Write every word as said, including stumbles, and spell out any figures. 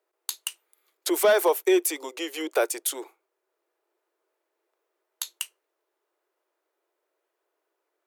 Two-five of eighty go give you thirty-two.